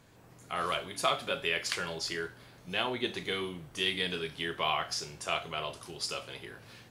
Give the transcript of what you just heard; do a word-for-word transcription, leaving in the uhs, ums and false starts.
Alright, we talked about the externals here. Now we get to go dig into the gearbox and talk about all the cool stuff in here.